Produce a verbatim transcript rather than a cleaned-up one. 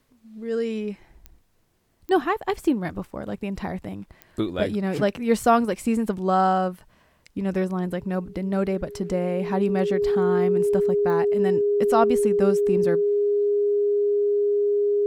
really... No, I've, I've seen Rent before, like the entire thing. Bootleg. But, you know, like your songs like Seasons of Love, you know, there's lines like no, no Day But Today, How Do You Measure Time and stuff like that. And then it's obviously those themes are